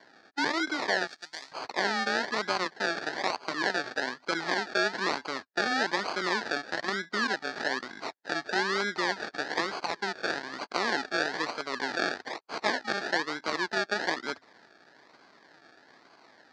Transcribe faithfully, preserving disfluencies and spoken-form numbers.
Man deserves the best, and there's no better place to shop for medicine than Whole Foods Market, being a destination for unbeatable savings, from premium gifts to show-stopping sales, and irresistible desserts. Start by saving thirty-three percent with